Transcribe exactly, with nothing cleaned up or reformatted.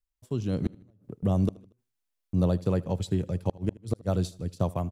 You know, Randall, and they like to like obviously like Holgate was like at his like Southampton